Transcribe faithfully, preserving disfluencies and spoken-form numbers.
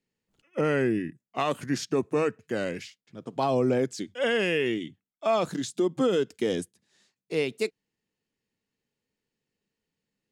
Hey, άχρηστο podcast. Να το πάω όλα έτσι. Hey, άχρηστο podcast. Ε, και